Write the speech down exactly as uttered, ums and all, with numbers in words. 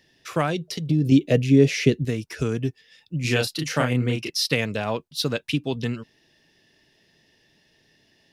tried to do the edgiest shit they could just to try and make it stand out so that people didn't